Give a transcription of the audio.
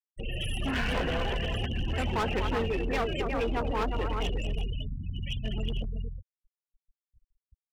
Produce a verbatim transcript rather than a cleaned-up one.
在滑雪上面要体会一下滑雪。